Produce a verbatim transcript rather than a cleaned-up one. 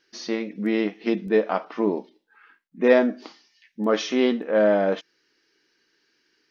saying we hit the approve. Then machine uh,